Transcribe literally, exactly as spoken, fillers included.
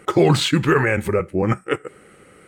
called Superman for that one.